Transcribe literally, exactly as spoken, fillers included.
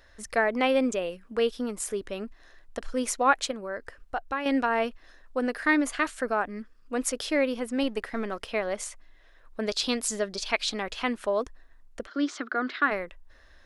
Guard night and day, waking and sleeping, the police watch and work, but by and by, when the crime is half forgotten, when security has made the criminal careless, when the chances of detection are tenfold, the police have grown tired.